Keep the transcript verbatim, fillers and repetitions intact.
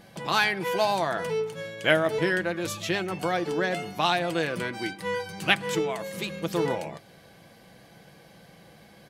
pine floor. There appeared at his chin a bright red violin, and we leapt to our feet with a roar.